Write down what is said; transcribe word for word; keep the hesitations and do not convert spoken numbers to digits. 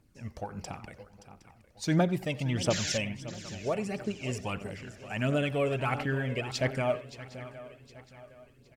important topic. So you might be thinking to yourself and saying, what exactly is blood pressure? I know that I go to the doctor and get it checked out.